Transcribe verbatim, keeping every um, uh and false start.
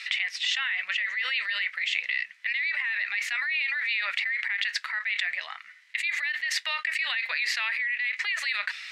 the chance to shine, which I really, really appreciated. And there you have it, my summary and review of Terry Pratchett's Carpe Jugulum. If you've read this book, if you like what you saw here today, please leave a